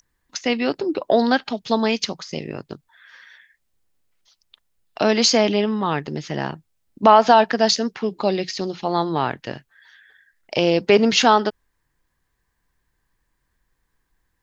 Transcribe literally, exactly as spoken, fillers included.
seviyordum ki onları toplamayı çok seviyordum. Öyle şeylerim vardı mesela. Bazı arkadaşlarımın pul koleksiyonu falan vardı. Ee, benim şu anda